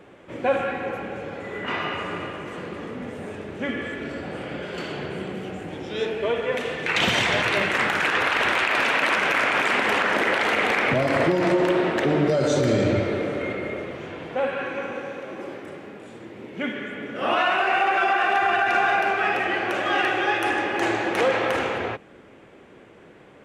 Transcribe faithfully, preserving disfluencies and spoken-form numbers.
Подход удачный.